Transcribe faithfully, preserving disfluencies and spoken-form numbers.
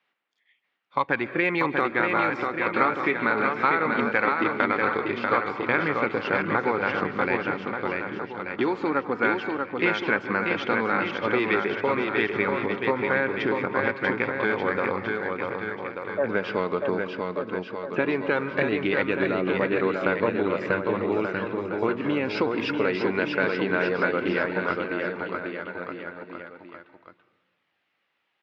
Ha pedig prémium taggá válsz, a transzkript mellett három interaktív feladatot is kapsz, természetesen megoldásokkal együtt. Jó szórakozás és stresszmentes tanulást a double-u double-u double-u pont patreon pont com per Csőszapa hetvenkettő oldalon. Kedves hallgatók, szerintem eléggé egyedülálló Magyarország abból a szempontból, hogy milyen sok iskolai ünnepsel kínálja meg a diákokat.